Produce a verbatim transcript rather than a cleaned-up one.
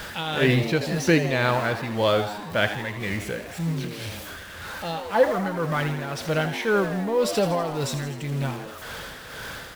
Uh, he's just as big now as he was back in nineteen eighty-six. Mm. Uh, I remember Mighty Mouse, but I'm sure most of our listeners do not.